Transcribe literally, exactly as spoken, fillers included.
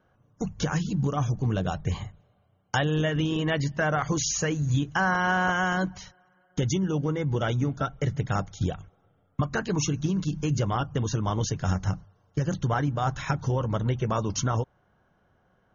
वो क्या ही बुरा हुक्म लगाते हैं। अल्लज़ीना इज्तरहुस्सय्यिआत, कि जिन लोगों ने बुराइयों का इर्तिकाब किया। मक्का के मुशरिकीन की एक जमात ने मुसलमानों से कहा था कि अगर तुम्हारी बात हक हो और मरने के बाद उठना हो